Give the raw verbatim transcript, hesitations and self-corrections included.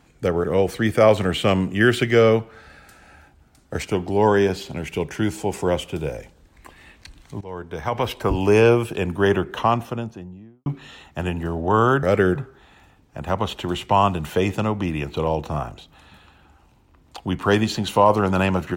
that were, oh, three thousand or some years ago are still glorious and are still truthful for us today. Lord, to help us to live in greater confidence in you and in your word uttered, and help us to respond in faith and obedience at all times. We pray these things, Father, in the name of your